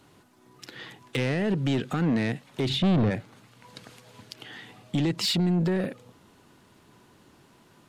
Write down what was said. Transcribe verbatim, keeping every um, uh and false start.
Eğer bir anne eşiyle iletişiminde